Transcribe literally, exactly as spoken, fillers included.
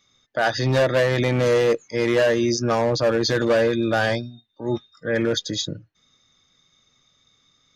Passenger rail in the area is now serviced by Lynbrook railway station.